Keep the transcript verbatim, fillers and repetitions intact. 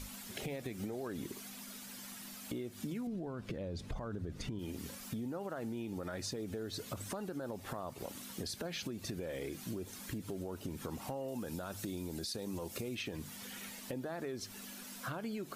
can't ignore you. If you work as part of a team, you know what I mean when I say there's a fundamental problem, especially today with people working from home and not being in the same location. And that is, how do you